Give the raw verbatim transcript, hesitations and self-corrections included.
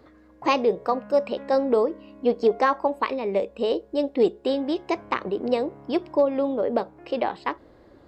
Khoe đường cong cơ thể cân đối, dù chiều cao không phải là lợi thế nhưng Thủy Tiên biết cách tạo điểm nhấn, giúp cô luôn nổi bật khi đọ sắc.